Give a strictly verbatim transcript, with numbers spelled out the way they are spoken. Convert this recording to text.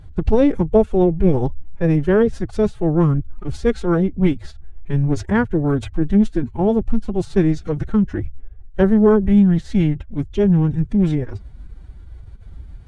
The play of Buffalo Bill had a very successful run of six or eight weeks, and was afterwards produced in all the principal cities of the country, everywhere being received with genuine enthusiasm.